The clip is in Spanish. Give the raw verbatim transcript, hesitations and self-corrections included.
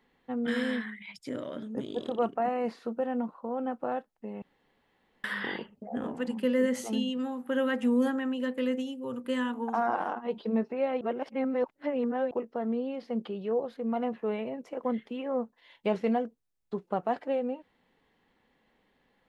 A mí. Ay, Dios Después tu mío. papá es súper enojón aparte. No, pero ¿y qué le decimos? Pero ayúdame, amiga, ¿qué le digo? ¿Qué hago? Ay, que me pida igual la gente me gusta y me da culpa a mí, dicen que yo soy mala influencia contigo. Y al final tus papás creen eso.